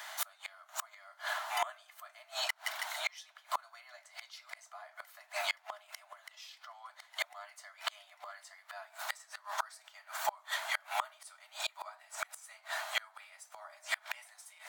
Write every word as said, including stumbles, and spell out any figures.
for your for your money, for any. Usually people, the way they like to hit you is by affecting your money. They want to destroy your monetary gain, your monetary value. This is a reversing candle for your money. So any evil eye that's been sent your way as far as your business is,